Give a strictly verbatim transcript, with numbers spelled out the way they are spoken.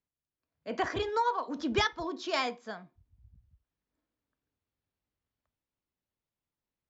Это хреново у тебя получается.